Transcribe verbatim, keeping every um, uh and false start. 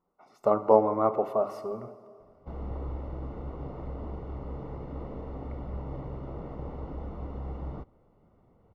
C'est un bon moment pour faire ça, là.